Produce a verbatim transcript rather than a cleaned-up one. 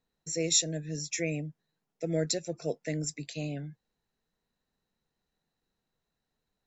The realization of his dream, the more difficult things became.